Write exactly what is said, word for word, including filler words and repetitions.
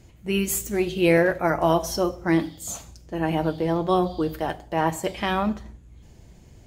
These three here are also prints that I have available. We've got the Basset Hound,